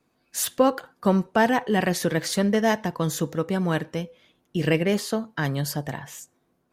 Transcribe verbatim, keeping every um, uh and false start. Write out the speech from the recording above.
Spock compara la resurrección de Data con su propia muerte y regreso años atrás.